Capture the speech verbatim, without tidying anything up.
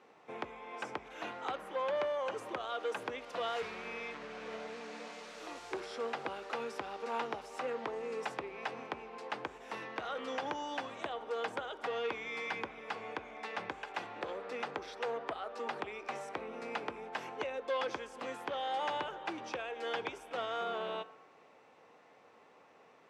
от слов сладостных твоих. Ушел покой, забрала все мысли, тону я в глазах твоих. Но ты ушла, потухли искры, нет больше смысла, печальна весна.